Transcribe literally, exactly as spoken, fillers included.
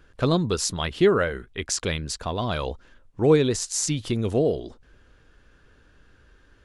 "Columbus, my hero," exclaims Carlyle, "royalist seeking of all."